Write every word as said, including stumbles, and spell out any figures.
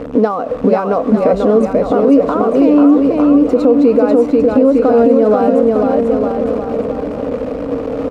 No, we are not professionals. Professionals. We are keen to talk to you guys, to hear what's going on in your lives.